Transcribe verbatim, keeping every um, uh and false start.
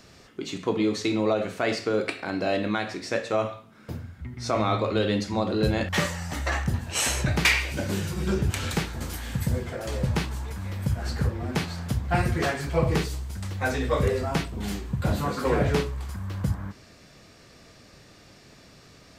which you've probably all seen all over Facebook and uh, in the mags, et cetera. Somehow I got lured into modelling it. Okay, that's cool, man. Hands in hands in pockets. Hands in your pockets, man. That's nice and casual.